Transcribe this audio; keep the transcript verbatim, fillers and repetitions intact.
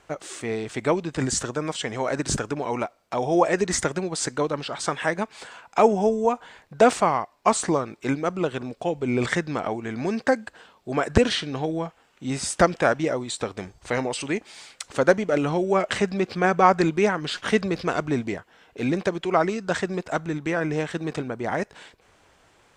في في جودة الاستخدام نفسه، يعني هو قادر يستخدمه او لا، او هو قادر يستخدمه بس الجودة مش احسن حاجة، او هو دفع اصلا المبلغ المقابل للخدمة او للمنتج وما قدرش ان هو يستمتع بيه او يستخدمه. فاهم اقصد ايه؟ فده بيبقى اللي هو خدمة ما بعد البيع، مش خدمة ما قبل البيع. اللي انت بتقول عليه ده خدمة قبل البيع اللي هي خدمة المبيعات.